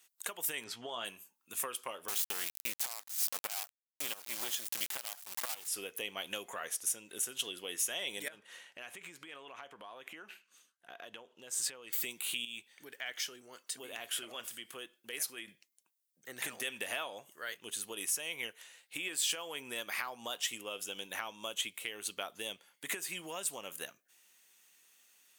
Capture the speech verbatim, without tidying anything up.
a couple things. One, the first part, verse three, he talks about, you know, he wishes to be cut off from Christ so that they might know Christ. Essentially is what he's saying. And, yep. and, and I think he's being a little hyperbolic here. I, I don't necessarily think he would actually want to would be actually want off. to be put basically yeah. In condemned hell. to hell, right? Which is what he's saying here. He is showing them how much he loves them and how much he cares about them because he was one of them.